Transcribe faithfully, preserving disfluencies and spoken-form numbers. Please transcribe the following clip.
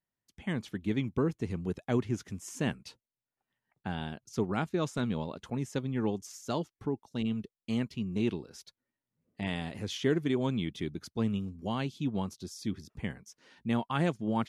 his parents for giving birth to him without his consent. Uh, so Raphael Samuel, a twenty-seven-year-old self-proclaimed anti-natalist, uh, has shared a video on YouTube explaining why he wants to sue his parents. Now, I have watched